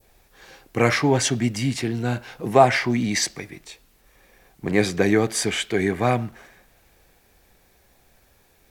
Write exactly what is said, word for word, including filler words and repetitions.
Прошу вас убедительно вашу исповедь. Мне сдается, что и вам